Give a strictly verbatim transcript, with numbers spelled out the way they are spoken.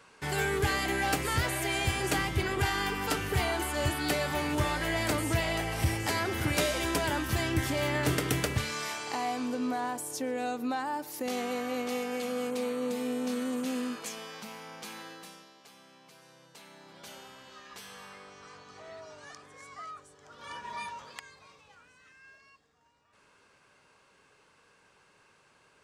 Master of my fate.